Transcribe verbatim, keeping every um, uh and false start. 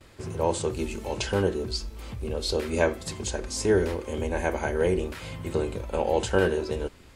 It also gives you alternatives. You know, so if you have a particular type of cereal and may not have a high rating, you can look at alternatives and